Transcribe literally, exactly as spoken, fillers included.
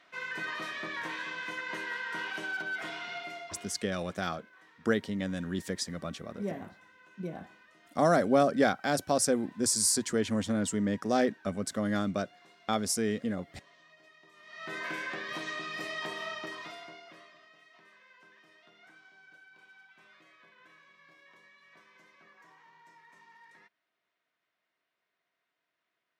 It's the scale without breaking and then refixing a bunch of other yeah. things. Yeah. Yeah. All right. Well, yeah, as Paul said, this is a situation where sometimes we make light of what's going on, but obviously, you know,